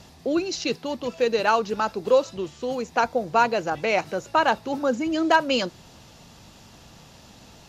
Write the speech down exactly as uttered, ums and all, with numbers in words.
O Instituto Federal de Mato Grosso do Sul está com vagas abertas para turmas em andamento.